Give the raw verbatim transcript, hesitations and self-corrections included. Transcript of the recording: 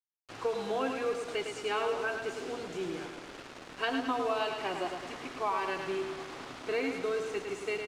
con molho especial antes um dia. Al-Mawal, casa típico árabe, três dois sete sete